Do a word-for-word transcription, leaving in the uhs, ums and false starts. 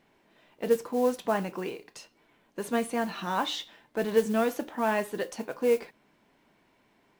It is caused by neglect. This may sound harsh, but it is no surprise that it typically occurs